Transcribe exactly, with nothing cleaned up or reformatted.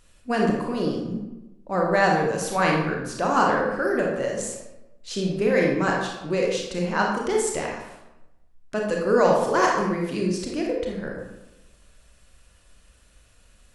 When the queen, or rather the swineherd's daughter, heard of this, she very much wished to have the distaff, but the girl flatly refused to give it to her.